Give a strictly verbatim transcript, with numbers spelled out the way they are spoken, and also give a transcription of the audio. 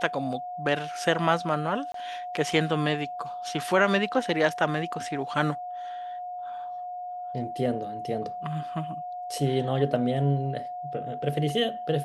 gusta como ver ser más manual que siendo médico. Si fuera médico sería hasta médico cirujano. Entiendo, entiendo. Ujú. Sí, no, yo también eh, pre- preferiría,